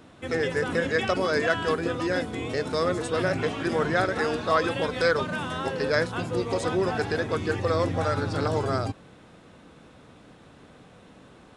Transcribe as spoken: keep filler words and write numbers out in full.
Esta modalidad que hoy en día en toda Venezuela es primordial en un caballo portero, porque ya es un punto seguro que tiene cualquier corredor para realizar la jornada.